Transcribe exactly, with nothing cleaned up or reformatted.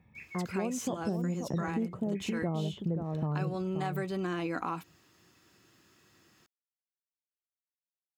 Christ's love for his bride, the church. I will never deny your offer.